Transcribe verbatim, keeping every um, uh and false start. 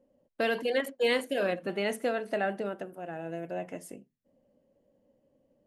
Pero tienes, tienes que verte, tienes que verte la última temporada, de verdad que sí.